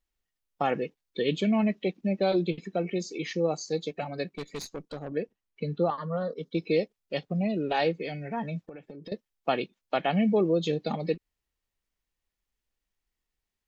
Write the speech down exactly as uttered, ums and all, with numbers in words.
পারবে। তো এর জন্য অনেক টেকনিক্যাল ডিফিকাল্টিস ইস্যু আছে যেটা আমাদেরকে ফেস করতে হবে, কিন্তু আমরা এটিকে এখনই লাইভ এন্ড রানিং করে ফেলতে পারি। বাট আমি বলবো যেহেতু আমাদের